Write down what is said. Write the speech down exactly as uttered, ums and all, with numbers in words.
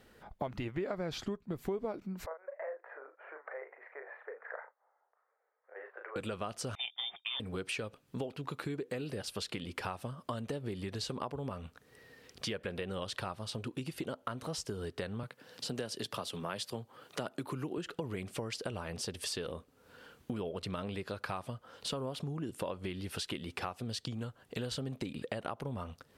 Om det er ved at være slut med fodbolden for den altid sympatiske svensker. At Lavazza en webshop, hvor du kan købe alle deres forskellige kaffer og endda vælge det som abonnement. De har blandt andet også kaffer, som du ikke finder andre steder i Danmark, som deres Espresso Maestro, der er økologisk og Rainforest Alliance certificeret. Udover de mange lækre kaffer, så har du også mulighed for at vælge forskellige kaffemaskiner eller som en del af et abonnement.